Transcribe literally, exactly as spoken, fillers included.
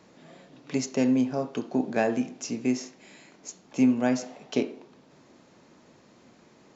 Please Tell Me How to Cook Garlic Chives Steamed Rice Cake